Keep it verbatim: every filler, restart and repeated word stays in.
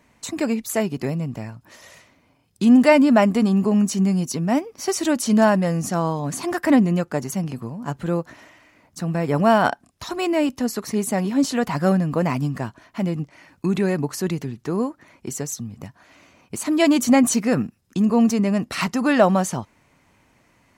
충격에 휩싸이기도 했는데요. 인간이 만든 인공지능이지만 스스로 진화하면서 생각하는 능력까지 생기고 앞으로 정말 영화 터미네이터 속 세상이 현실로 다가오는 건 아닌가 하는 우려의 목소리들도 있었습니다. 삼 년이 지난 지금 인공지능은 바둑을 넘어서